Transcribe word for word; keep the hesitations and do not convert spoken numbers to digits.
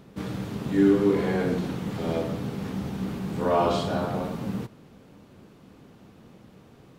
You and uh, Faraz Snapper.